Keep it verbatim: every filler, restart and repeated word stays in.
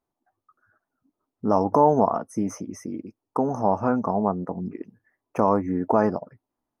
劉江華致辭時恭賀香港運動員載譽歸來